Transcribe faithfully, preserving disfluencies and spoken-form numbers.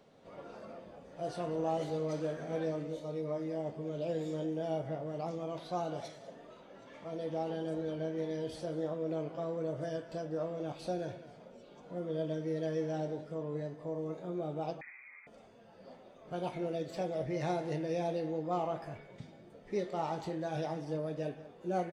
أسأل الله عز وجل أن يرزقني وإياكم العلم النافع والعمل الصالح، وأن يجعلنا من الذين يستمعون القول فيتبعون أحسنه، ومن الذين إذا ذكروا يذكرون. أما بعد، فنحن نجتمع في هذه الليالي المباركة في طاعة الله عز وجل،